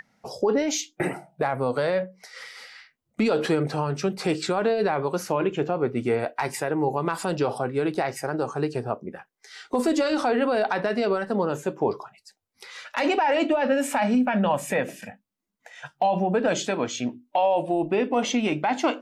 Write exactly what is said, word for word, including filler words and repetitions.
خودش در واقع بیاد تو امتحان، چون تکرار در واقع سوال کتاب دیگه، اکثر موقع مخصوصا جا خالی‌ها رو که اکثرا داخل کتاب میدن. گفته جای خالی رو با عدد عبارت مناسب پر کنید. اگه برای دو عدد صحیح و ناصفر آ و ب داشته باشیم، آ و ب باشه یک. بچه‌ها